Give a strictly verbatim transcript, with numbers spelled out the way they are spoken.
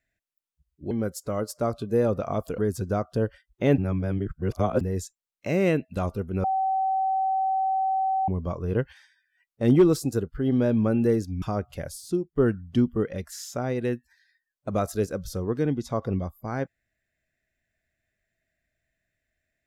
When it starts, Doctor Dale, the author, is a doctor and a member of days, and Doctor Vanilla. More about later. And you're listening to the Pre-Med Mondays podcast. Super duper excited about today's episode. We're going to be talking about five